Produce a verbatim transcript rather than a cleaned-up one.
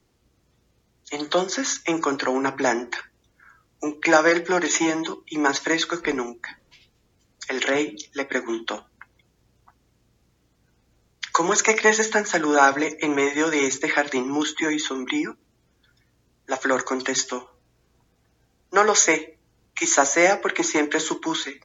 Entonces encontró una planta, un clavel floreciendo y más fresco que nunca. El rey le preguntó: ¿cómo es que creces tan saludable en medio de este jardín mustio y sombrío? La flor contestó: no lo sé, quizás sea porque siempre supuse